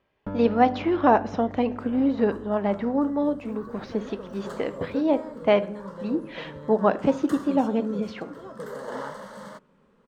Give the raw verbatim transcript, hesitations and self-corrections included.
Les voitures sont incluses dans le déroulement d'une course cycliste préétablie pour faciliter l'organisation.